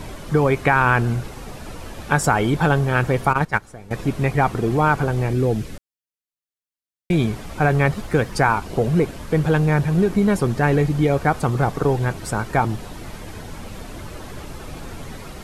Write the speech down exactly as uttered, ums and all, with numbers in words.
โดยการอาศัยพลังงานไฟฟ้าจากแสงอาทิตย์นะครับหรือว่าพลังงานลมนี่พลังงานที่เกิดจากผงเหล็กเป็นพลังงานทางเลือกที่น่าสนใจเลยทีเดียวครับสำหรับโรงงานอุตสาหกรรม